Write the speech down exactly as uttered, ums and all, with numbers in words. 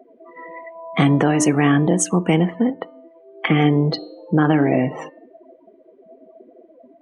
and those around us will benefit, and Mother Earth.